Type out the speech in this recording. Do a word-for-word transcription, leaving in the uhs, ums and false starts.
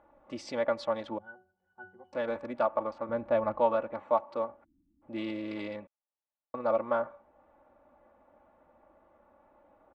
tantissime canzoni sue. Anzi, forse la mia preferita paradossalmente è una cover che ha fatto di Donna per me.